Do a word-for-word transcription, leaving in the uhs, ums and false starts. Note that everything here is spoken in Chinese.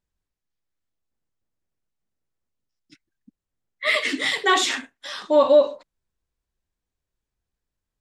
那是我我